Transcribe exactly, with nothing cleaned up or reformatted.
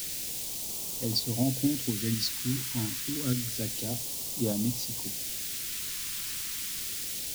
Elle se rencontre au Jalisco, en Oaxaca et à Mexico.